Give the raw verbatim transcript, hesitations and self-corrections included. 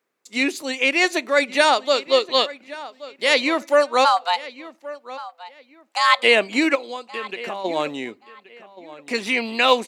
Usually, it is a great job. Look, look, look. Yeah, you're front row. Yeah, you're front row. God damn, you don't want them to call on you. Because you know